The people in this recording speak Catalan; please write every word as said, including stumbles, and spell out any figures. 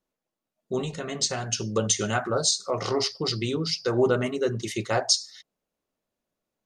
Únicament seran subvencionables els ruscos vius degudament identificats